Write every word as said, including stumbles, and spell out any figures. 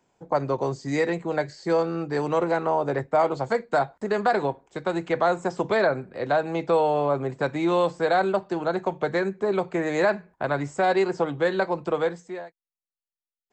cuando consideren que una acción de un órgano del Estado los afecta. Sin embargo, si estas discrepancias superan el ámbito administrativo, serán los tribunales competentes los que deberán analizar y resolver la controversia.